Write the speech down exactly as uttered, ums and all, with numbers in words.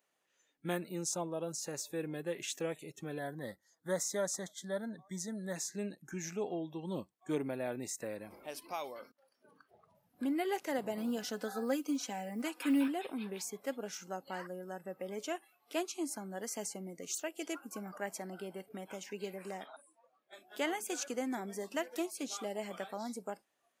Mən insanların səs vermədə iştirak etmələrini və siyasətçilərin bizim nəslin güclü olduğunu görmələrini istəyirəm. Minlərlə tələbənin yaşadığı Leydin şəhərində könüllülər universitetdə broşurlar paylayırlar və beləcə gənc insanları səs vermədə iştirak edib demokratiyanı qeyd etməyə təşviq edirlər. Gələn seçkidə namizədlər gənc seçiciləri hədəf alan departament